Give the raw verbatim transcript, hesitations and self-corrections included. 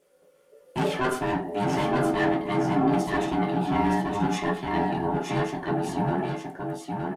Ich hoffe, wir sehen uns damit, wenn Sie missverständliche Missverständliche Kommission, Kommission.